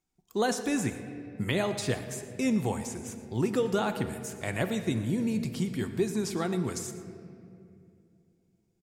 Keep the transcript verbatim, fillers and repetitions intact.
Less busy. Mail checks, invoices, legal documents, and everything you need to keep your business running with